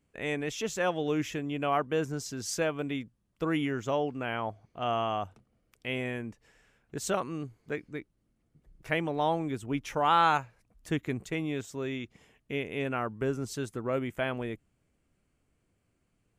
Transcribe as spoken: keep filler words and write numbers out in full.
and it's just evolution. You know, our business is seventy-three years old now, uh, and it's something that, that came along as we try to continuously in, in our businesses, the Roby family